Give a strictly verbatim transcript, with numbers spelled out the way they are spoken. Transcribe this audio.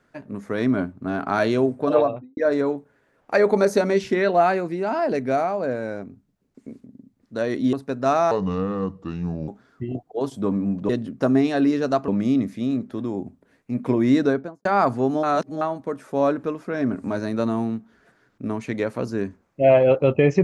no Framer, né? Aí eu, quando eu Aham. abri, aí eu, aí eu comecei a mexer lá, eu vi, ah, é legal, é. Daí ia hospedar, né? Tem o, o Sim. host do, do- também ali já dá para domínio, enfim, tudo incluído. Aí eu pensei, ah, vou montar um portfólio pelo Framer, mas ainda não, não cheguei a fazer. É, eu, eu tenho esse